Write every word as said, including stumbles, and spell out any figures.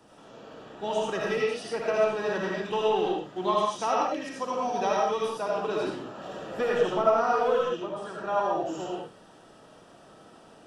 com os prefeitos e secretários de planejamento de todo o nosso estado, e eles foram convidados de outros estados do Brasil. Veja, o Paraná hoje, o Banco Central,